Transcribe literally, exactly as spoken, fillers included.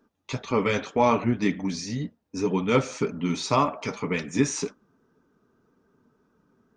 quatre-vingt-trois rue des Gouzis, zéro neuf, deux cent quatre-vingt-dix